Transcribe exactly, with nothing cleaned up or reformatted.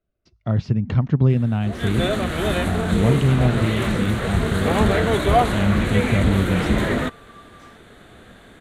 are sitting comfortably in the ninth seed. Uh, one game out of the eighth seed after uh, and